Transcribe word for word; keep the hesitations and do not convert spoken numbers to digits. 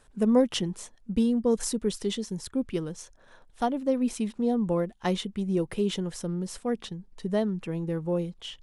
The merchants, being both superstitious and scrupulous, thought if they received me on board I should be the occasion of some misfortune to them during their voyage.